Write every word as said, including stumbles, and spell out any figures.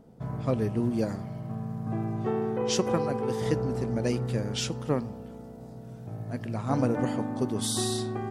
هللويا. شكرا من أجل خدمة الملائكة، شكرا من أجل عمل الروح القدس.